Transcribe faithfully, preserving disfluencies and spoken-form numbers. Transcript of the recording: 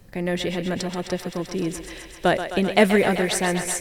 I know she had mental health difficulties, but in every other sense,